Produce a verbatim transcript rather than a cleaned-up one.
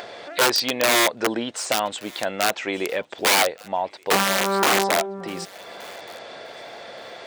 As you know, the lead sounds we cannot really apply multiple notes. These are, these